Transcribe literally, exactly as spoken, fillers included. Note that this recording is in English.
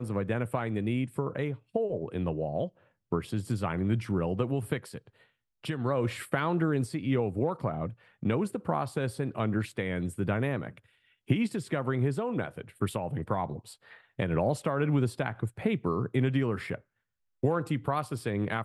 of identifying the need for a hole in the wall versus designing the drill that will fix it. Jim Roche, founder and C E O of WarCloud, knows the process and understands the dynamic. He's discovering his own method for solving problems. And it all started with a stack of paper in a dealership. Warranty processing after